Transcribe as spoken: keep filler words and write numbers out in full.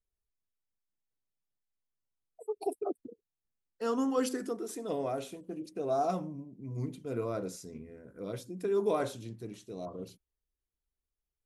Eu não gostei tanto assim, não. Eu acho Interestelar mu- muito melhor, assim. É, Eu acho que Inter- eu gosto de Interestelar. Eu acho-